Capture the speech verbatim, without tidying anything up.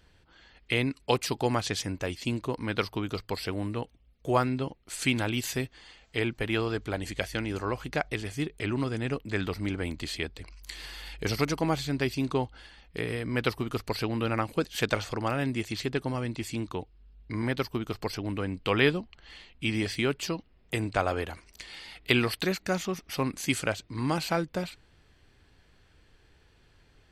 en ocho coma sesenta y cinco metros cúbicos por segundo cuando finalice el periodo de planificación hidrológica, es decir, el uno de enero del dos mil veintisiete. Esos ocho coma sesenta y cinco eh, metros cúbicos por segundo en Aranjuez se transformarán en diecisiete coma veinticinco metros cúbicos por segundo en Toledo y dieciocho en Talavera. En los tres casos son cifras más altas